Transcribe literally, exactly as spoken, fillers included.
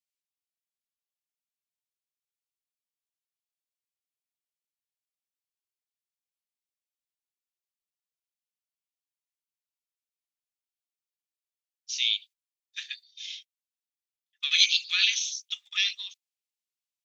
Sí. Oye, ¿y cuál es tu juego?